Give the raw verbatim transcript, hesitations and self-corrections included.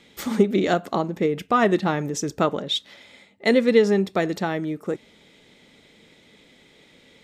fully be up on the page by the time this is published. And if it isn't by the time you click